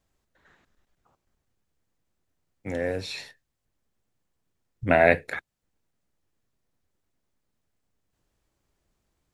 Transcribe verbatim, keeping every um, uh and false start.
ماشي. معاك.